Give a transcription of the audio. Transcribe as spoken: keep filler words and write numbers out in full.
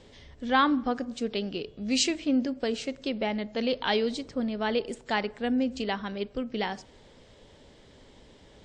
राम भक्त जुटेंगे। विश्व हिंदू परिषद के बैनर तले आयोजित होने वाले इस कार्यक्रम में जिला हमीरपुर, बिलासपुर